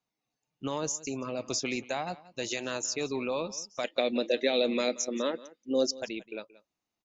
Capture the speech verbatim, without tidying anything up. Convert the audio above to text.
No estima la possibilitat de generació d'olors perquè el material emmagatzemat no és perible.